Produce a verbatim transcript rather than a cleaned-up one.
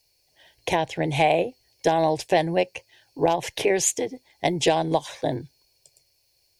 Catherine Hay, Donald Fenwick, Ralph Kiersted, and John Laughlin.